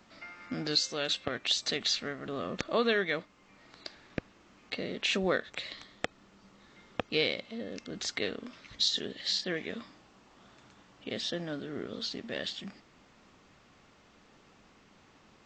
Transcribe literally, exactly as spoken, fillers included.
And this last part just takes forever to load. Oh, there we go. Okay, it should work. Yeah, let's go. Let's do this. There we go. Yes, I know the rules, you bastard.